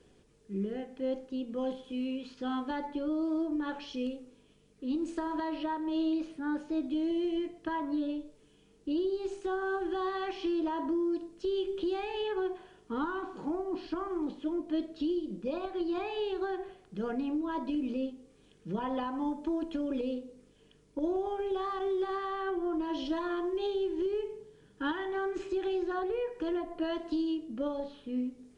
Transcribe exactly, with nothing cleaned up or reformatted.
Le petit bossu s'en va au marché, il ne s'en va jamais sans ses deux paniers. Il s'en va chez la boutiquière en fronchant son petit derrière. Donnez-moi du lait, voilà mon pot au lait. Oh là là, on n'a jamais vu un homme si résolu que le petit bossu.